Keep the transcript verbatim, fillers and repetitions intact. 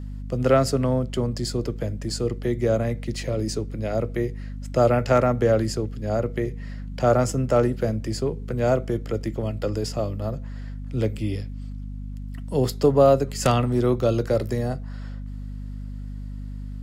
पंद्रह सौ नौ चौंती सौ तो पैंती सौ रुपये, ग्यारह इक्की छियाली सौ पंजाह रुपये, सतारह अठारह बयाली सौ पंजाह रुपये, अठारह संताली पैंती सौ पंजाह रुपये प्रति क्वांटल के हिसाब नाल लगी है। उस तो बाद किसान वीरों गल करते हैं